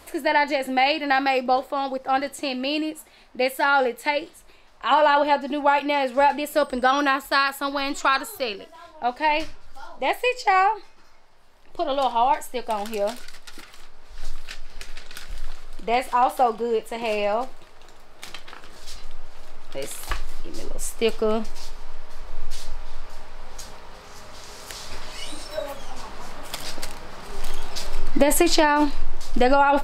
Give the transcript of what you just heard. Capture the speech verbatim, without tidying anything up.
that I just made, and I made both of them with under ten minutes. That's all it takes. All I would have to do right now is wrap this up and go on outside somewhere and try to sell it. Okay? That's it, y'all. Put a little hard stick on here. That's also good to have. Let's give me a little sticker. That's it, y'all. There go our